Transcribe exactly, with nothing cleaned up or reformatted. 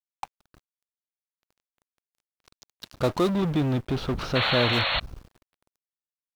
Какой глубины песок в Сахаре?